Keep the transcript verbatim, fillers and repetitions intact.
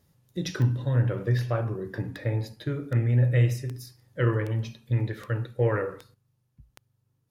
Each component of this library contains two amino acids arranged in different orders.